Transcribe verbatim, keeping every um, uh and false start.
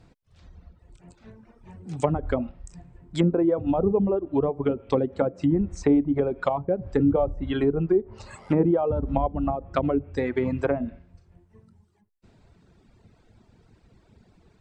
வணக்கம். இன்றைய மருதமலர் உறவுகள் தொலைக்காட்சியின் செய்திகளுக்காக தென்காசியிலிருந்து நெறியாளர் மாமன்னா தமிழ் தேவேந்திரன்.